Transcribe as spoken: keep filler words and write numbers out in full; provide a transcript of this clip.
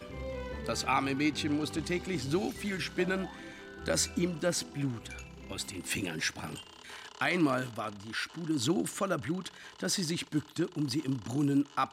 Das arme Mädchen musste täglich so viel spinnen, dass ihm das Blut aus den Fingern sprang. Einmal war die Spule so voller Blut, dass sie sich bückte, um sie im Brunnen